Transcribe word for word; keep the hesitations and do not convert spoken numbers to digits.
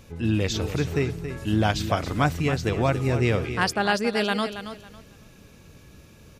Les ofrece las farmacias de guardia de hoy. Hasta las diez de la noche.